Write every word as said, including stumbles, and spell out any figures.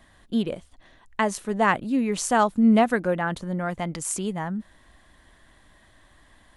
Edith, as for that, you yourself never go down to the North End to see them.